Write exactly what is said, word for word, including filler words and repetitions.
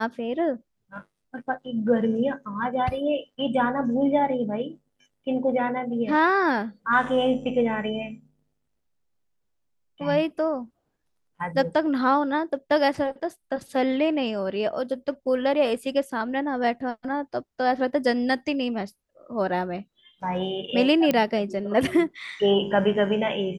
हाँ फिर। हाँ, और प- गर्मियाँ आ जा रही है, ये जाना भूल जा रही है भाई, किनको जाना भी है, हाँ आके यहीं टिक जा रही है। क्या है, वही तो। हद। जब तक नहाओ ना तब तक ऐसा लगता है तसल्ली नहीं हो रही है, और जब तक कूलर या एसी के सामने ना बैठो ना तब तो ऐसा लगता है जन्नत ही नहीं महसूस हो रहा है हमें। भाई मिल ही नहीं रहा कहीं कभी कभी जन्नत। कभी कभी ना